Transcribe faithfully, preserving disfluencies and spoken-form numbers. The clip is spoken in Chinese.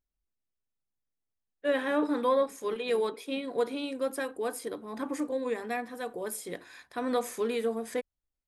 对，还有很多的福利。我听我听一个在国企的朋友，他不是公务员，但是他在国企，他们的福利就会非。